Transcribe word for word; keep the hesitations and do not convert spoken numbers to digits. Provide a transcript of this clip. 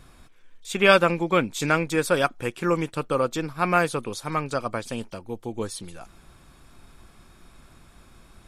시리아 당국은 진앙지에서 약 백 킬로미터 떨어진 하마에서도 사망자가 발생했다고 보고했습니다.